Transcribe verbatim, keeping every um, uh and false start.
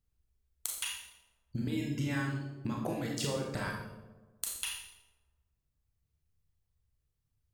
Min dyang ma kome col tar.